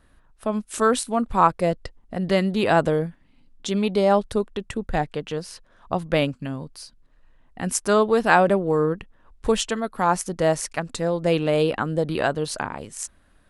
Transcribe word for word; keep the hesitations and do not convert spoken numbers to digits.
From first one pocket and then the other, Jimmie Dale took the two packages of banknotes, and still without a word, pushed them across the desk until they lay under the other's eyes.